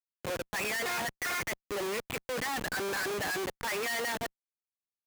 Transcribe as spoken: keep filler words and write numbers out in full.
ஒரு கையாளாக அந்த அந்த அந்த கையாளாக